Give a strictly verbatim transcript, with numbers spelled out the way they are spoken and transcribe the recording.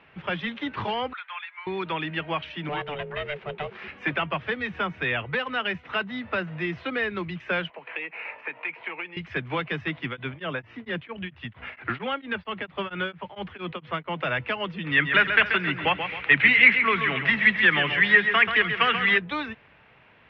Fragile qui tremble dans les mots, dans les miroirs chinois, dans la bleu des photos. C'est imparfait mais sincère. Bernard Estradi passe des semaines au mixage pour créer cette texture unique, cette voix cassée qui va devenir la signature du titre. Juin mille neuf cent quatre-vingt-neuf, entrée au top cinquante à la quarante et unième place, personne n'y croit. Et puis explosion, dix-huitième en juillet, cinquième fin juillet, deuxième.